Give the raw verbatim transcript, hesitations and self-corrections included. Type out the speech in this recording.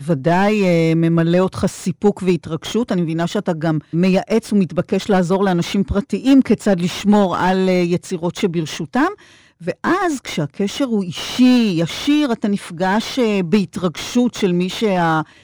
ודאי ממלא אותך סיפוק והתרגשות. אני מבינה שאתה גם מייעץ ומתבקש לעזור לאנשים פרטיים כיצד לשמור על יצירות שברשותם, ואז כשהקשר הוא אישי, ישיר, אתה נפגש בהתרגשות של מי שה...